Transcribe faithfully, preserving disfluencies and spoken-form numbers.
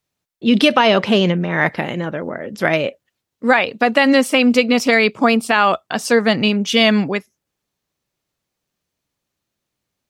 you'd get by okay in America, in other words, right? Right. But then the same dignitary points out a servant named Jim with